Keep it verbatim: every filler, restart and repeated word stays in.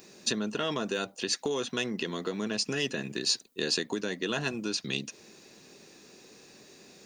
Käisime Draamateatris koos mängima ka mõnes näidendis ja see kuidagi lähendas meid.